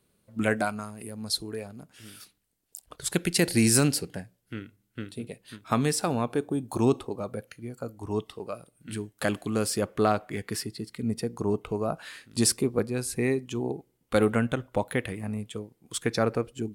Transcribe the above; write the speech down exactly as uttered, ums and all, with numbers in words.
Blood आना या मसूड़े आना, तो उसके पीछे रीजंस होते हैं, ठीक है। हमेशा वहाँ पे कोई ग्रोथ होगा, बैक्टीरिया का ग्रोथ होगा, जो कैलकुलस या प्लाक या किसी चीज़ के नीचे ग्रोथ होगा, जिसकी वजह से जो पेरियोडोंटल पॉकेट है, यानी जो उसके चारों तरफ जो